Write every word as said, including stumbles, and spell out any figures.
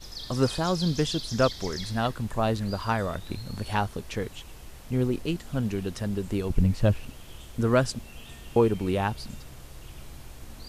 Of the thousand bishops and upwards now comprising the hierarchy of the Catholic Church, nearly eight hundred attended the opening session, the rest unavoidably absent.